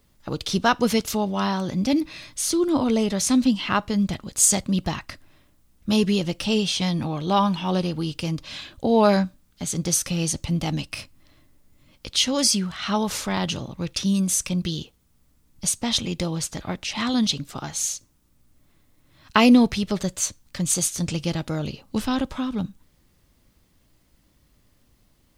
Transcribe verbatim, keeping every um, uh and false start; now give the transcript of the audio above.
I would keep up with it for a while, and then sooner or later something happened that would set me back. Maybe a vacation or a long holiday weekend, or, as in this case, a pandemic. It shows you how fragile routines can be, especially those that are challenging for us. I know people that consistently get up early without a problem.